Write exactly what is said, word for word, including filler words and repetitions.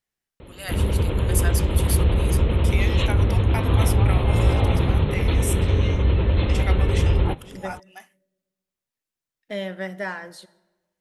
Mulher, a gente tem que começar a discutir sobre isso, porque a gente estava tão ocupado com as provas das outras matérias que a gente acabou deixando um pouco de lado, né? É verdade.